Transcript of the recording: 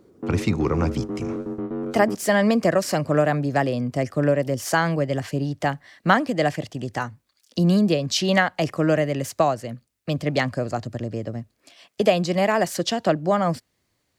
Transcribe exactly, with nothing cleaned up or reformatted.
prefigura una vittima. Tradizionalmente il rosso è un colore ambivalente, è il colore del sangue, della ferita, ma anche della fertilità. In India e in Cina è il colore delle spose, mentre il bianco è usato per le vedove. Ed è in generale associato al buon auspicio.